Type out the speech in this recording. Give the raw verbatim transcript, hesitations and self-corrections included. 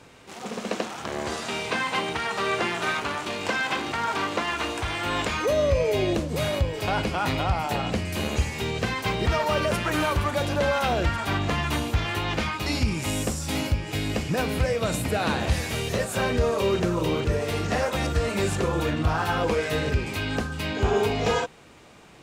You know what? Let's bring Africa to the world. East, Mel Flavor style. It's a no, no day. Everything is going my way.